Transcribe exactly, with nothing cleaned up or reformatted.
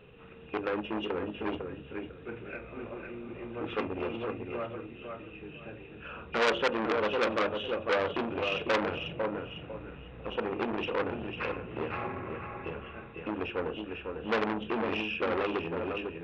in nineteen seventy-three. Somebody else, somebody else. I was studying Russian English honors, honors, honors. I was studying English honors, English honors, yeah, yeah, yeah. English honors, English honors. That means English uh, language, language.